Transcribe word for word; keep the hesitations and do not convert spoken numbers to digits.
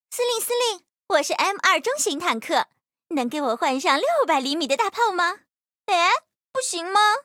司令司令，我是 M 二 中型坦克，能给我换上六百厘米的大炮吗？哎，不行吗？